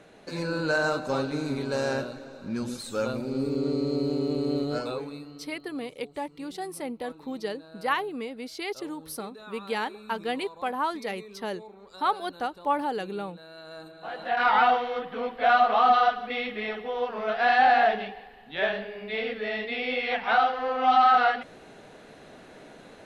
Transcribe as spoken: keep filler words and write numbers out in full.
क्षेत्र में एकटा ट्यूशन सेंटर खुजल जाहि में विशेष रूपसँ विज्ञान आ गणित पढ़ाओल जाइत छल। हम ओतऽ पढ़ऽ लगलहुँ।